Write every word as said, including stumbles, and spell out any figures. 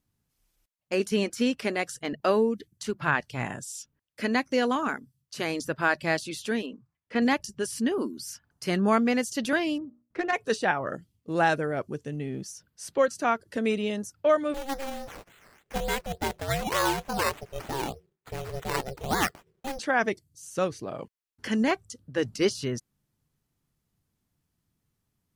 A T and T connects an ode to podcasts. Connect the alarm. Change the podcast you stream. Connect the snooze. ten more minutes to dream. Connect the shower. Lather up with the news. Sports talk, comedians, or movies. Traffic so slow. Connect the dishes.